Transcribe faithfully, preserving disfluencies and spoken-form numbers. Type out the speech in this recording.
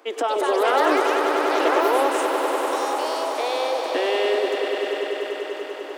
Three times around, shake it off.